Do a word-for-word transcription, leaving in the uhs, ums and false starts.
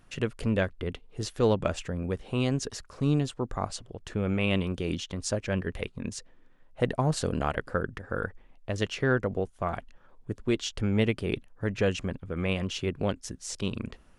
should have conducted his filibustering with hands as clean as were possible to a man engaged in such undertakings had also not occurred to her as a charitable thought with which to mitigate her judgment of a man she had once esteemed.